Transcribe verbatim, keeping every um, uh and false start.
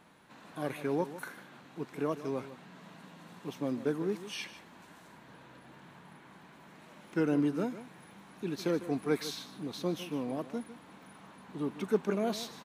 археолог, откривателя Османбегович, пирамида или целият комплекс на Слънцето на Луната. До тук при нас